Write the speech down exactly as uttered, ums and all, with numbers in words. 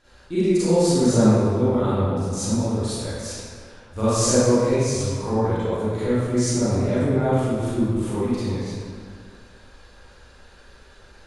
It also resembled lower animals in some other respects. Thus, several cases are recorded of it carefully smelling every mouthful of food before eating it.